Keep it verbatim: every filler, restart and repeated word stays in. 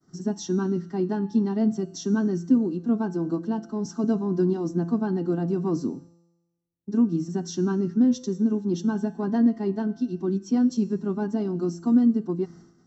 Z zatrzymanych kajdanki na ręce trzymane z tyłu i prowadzą go klatką schodową do nieoznakowanego radiowozu. Drugi z zatrzymanych mężczyzn również ma zakładane kajdanki i policjanci wyprowadzają go z komendy powiatowej.